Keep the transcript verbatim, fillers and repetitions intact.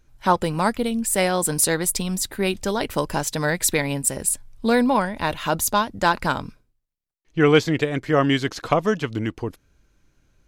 helping marketing, sales, and service teams create delightful customer experiences. Learn more at HubSpot dot com. You're listening to N P R Music's coverage of the Newport